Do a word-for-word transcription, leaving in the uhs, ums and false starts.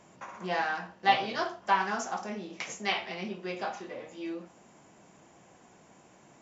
ya like you know Thanos after he snap and then he wake up to that view